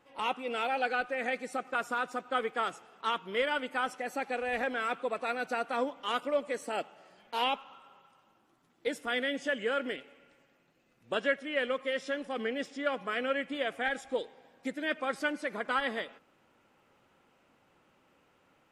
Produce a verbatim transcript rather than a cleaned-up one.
आप ये नारा लगाते हैं कि सबका साथ सबका विकास। आप मेरा विकास कैसा कर रहे हैं मैं आपको बताना चाहता हूं आंकड़ों के साथ। आप इस फाइनेंशियल ईयर में budgetary allocation for ministry of minority affairs को कितने परसेंट से घटाए हैं?